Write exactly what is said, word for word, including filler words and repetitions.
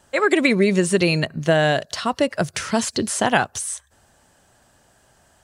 Today we're going to be revisiting the topic of trusted setups.